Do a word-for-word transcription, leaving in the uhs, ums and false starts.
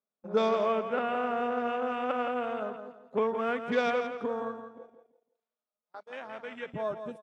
دادم کمکم. همه همه یه پارت